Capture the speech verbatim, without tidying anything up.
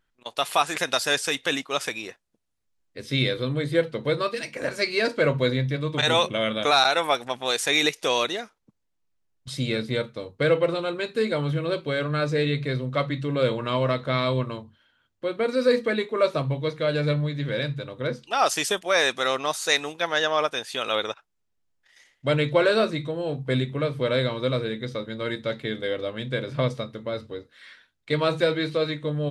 No está fácil sentarse a ver seis películas seguidas. Eh, Sí, eso es muy cierto. Pues no tienen que ser seguidas, pero pues sí entiendo tu punto, Pero, la verdad. claro, para, para poder seguir la historia. Sí, es cierto. Pero personalmente, digamos, si uno se puede ver una serie que es un capítulo de una hora cada uno, pues verse seis películas tampoco es que vaya a ser muy diferente, ¿no crees? No, sí se puede, pero no sé, nunca me ha llamado la atención, la verdad. Bueno, ¿y cuáles así como películas fuera, digamos, de la serie que estás viendo ahorita que de verdad me interesa bastante para después? ¿Qué más te has visto así como